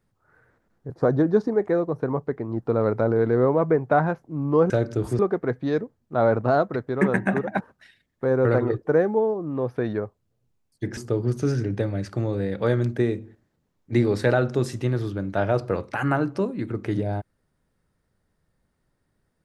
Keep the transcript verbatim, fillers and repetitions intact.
O sea, yo, yo sí me quedo con ser más pequeñito, la verdad. Le, le veo más ventajas. No es Exacto, justo. lo que prefiero, la verdad, prefiero la altura. Pero tan Pero extremo, no sé yo. justo, justo ese es el tema. Es como de, obviamente, digo, ser alto sí tiene sus ventajas, pero tan alto, yo creo que ya